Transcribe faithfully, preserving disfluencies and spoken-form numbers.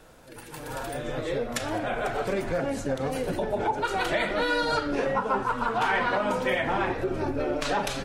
Tre cazzo. Eh? Vai, pronte, vai.